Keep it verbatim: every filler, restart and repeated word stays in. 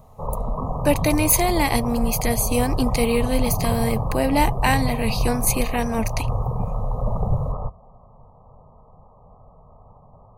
Pertenece a la Administración Interior del Estado de Puebla, a la Región Sierra Norte.